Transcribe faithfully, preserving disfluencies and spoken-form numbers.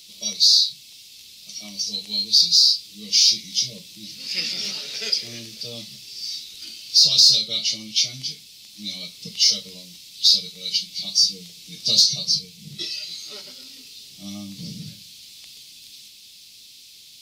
base. And I thought, well, this is a real shitty job. and uh, so I set about trying to change it. You know, I put a treble on so it will actually cut through. And it does cut through. Um,